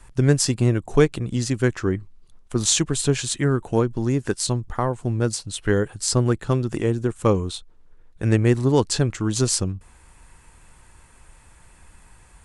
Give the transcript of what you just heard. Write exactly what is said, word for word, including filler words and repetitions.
The Mincy gained a quick and easy victory, for the superstitious Iroquois believed that some powerful medicine spirit had suddenly come to the aid of their foes, and they made little attempt to resist them.